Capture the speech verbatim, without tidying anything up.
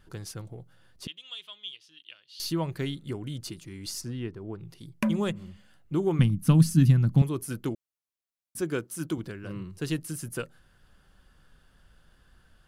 跟生活。其实另外一方面也是希望可以有力解决于失业的问题，因为如果每周四天的工作制度，这个制度的人、嗯、这些支持者